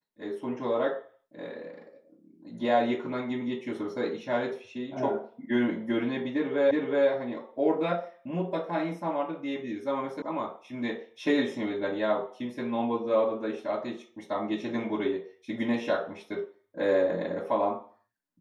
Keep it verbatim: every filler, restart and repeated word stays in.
Eee, sonuç olarak, eee, eğer yakından gemi geçiyorsa mesela işaret fişeği çok Evet. gö görünebilir ve ve, hani, orada mutlaka insan vardır diyebiliriz ama mesela ama şimdi şey de düşünebilirler, ya kimsenin olmadığı adada, işte, ateş çıkmış, tamam geçelim burayı, işte, güneş yakmıştır, eee, falan.